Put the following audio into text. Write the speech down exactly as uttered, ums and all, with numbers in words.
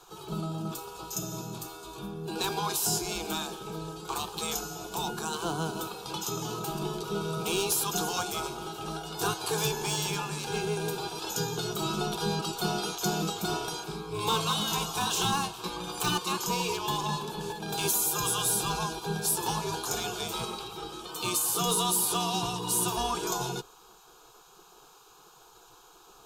Nemoj sine protiv Boga, nisu tvoji takvi bili. Ma najteže kad je bilo, i suzu su svoju krili, i suzu su svoju